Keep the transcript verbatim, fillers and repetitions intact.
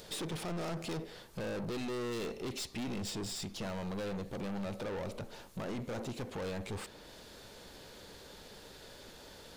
Visto che fanno anche eh, delle experiences, si chiama, magari ne parliamo un'altra volta, ma in pratica puoi anche offrire